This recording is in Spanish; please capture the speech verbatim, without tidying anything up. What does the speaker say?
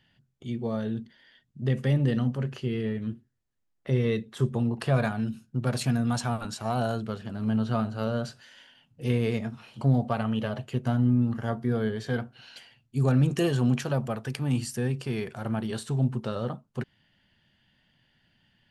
Igual depende, ¿no? Porque eh, supongo que habrán versiones más avanzadas, versiones menos avanzadas, eh, como para mirar qué tan rápido debe ser. Igual me interesó mucho la parte que me dijiste de que armarías tu computadora.